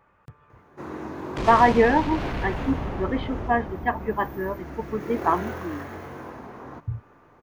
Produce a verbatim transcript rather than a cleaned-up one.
Par ailleurs, un kit de réchauffage des carburateurs est proposé par l'usine.